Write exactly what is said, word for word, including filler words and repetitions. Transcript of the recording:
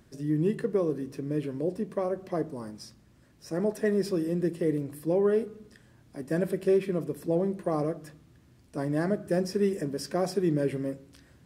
The unique ability to measure multi-product pipelines, simultaneously indicating flow rate, identification of the flowing product, dynamic density and viscosity measurement,